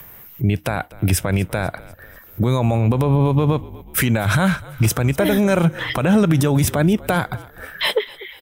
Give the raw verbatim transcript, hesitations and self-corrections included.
Nita, Gispanita. Gue ngomong beb beb beb beb Vina, hah? Gispanita denger. Padahal lebih jauh Gispanita.